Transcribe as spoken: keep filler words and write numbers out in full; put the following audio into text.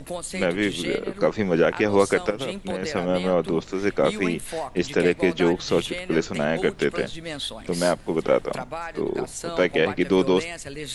मैं भी काफी मजाकिया हुआ करता था अपने समय में और दोस्तों से काफी इस तरह के जोक्स और चुटकुले सुनाया करते थे। तो मैं आपको बताता हूँ। तो होता क्या है कि दो दोस्त